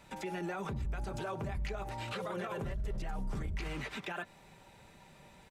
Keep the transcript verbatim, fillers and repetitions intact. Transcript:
Feeling low, about to blow back up. Here I never let the doubt creep in. Gotta